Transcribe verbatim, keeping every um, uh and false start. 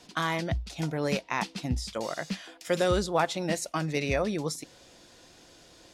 I'm Kimberly Atkinstore. For those watching this on video, you will see